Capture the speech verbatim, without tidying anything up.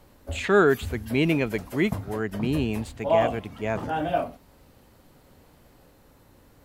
Church, the meaning of the Greek word, means to gather together.